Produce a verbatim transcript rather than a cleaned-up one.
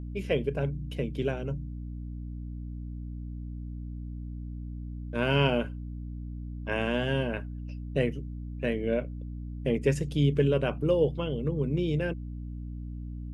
ที่แข่งก็ตามแข่งกีฬาเนาะอ่าอ่าแข่งแข่งแข่งเจ็ตสกีเป็นระดับโลกมั่งนู่นนี่นั่น